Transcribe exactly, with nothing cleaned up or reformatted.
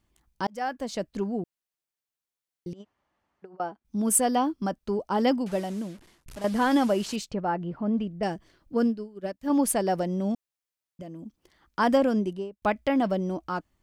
ಅಜಾತಶತ್ರುವು ಮುಸಲ ಮತ್ತು ಅಲಗುಗಳನ್ನು ಪ್ರಧಾನ ವೈಶಿಷ್ಟ್ಯವಾಗಿ ಹೊಂದಿದ್ದ ಒಂದು ರಥಮುಸಲವನ್ನೂ ಹೊಂದಿದ್ದನು, ಅದರೊಂದಿಗೆ ಪಟ್ಟಣವನ್ನು ಆಕ್ರಮಿಸಿ